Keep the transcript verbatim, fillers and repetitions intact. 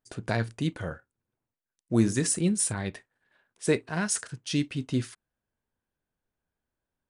to dive deeper. With this insight, they asked G P T